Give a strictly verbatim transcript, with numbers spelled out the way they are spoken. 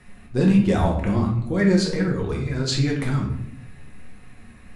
Then he galloped on quite as airily as he had come.